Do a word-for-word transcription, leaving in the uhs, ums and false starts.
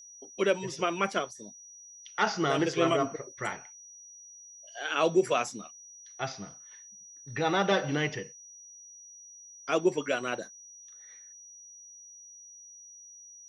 What are yes, my matchups? Arsenal and Slavia Prague. I'll go for Arsenal. Arsenal. Granada United. I'll go for Granada.